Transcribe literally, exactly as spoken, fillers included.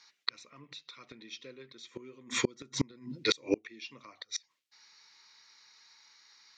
Das Amt trat an die Stelle des früheren Vorsitzenden des Europäischen Rates.